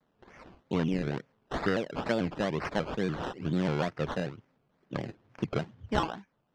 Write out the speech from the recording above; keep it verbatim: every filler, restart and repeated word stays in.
when you're selling stuff is, you know, like I said, yeah, keep going. Yeah.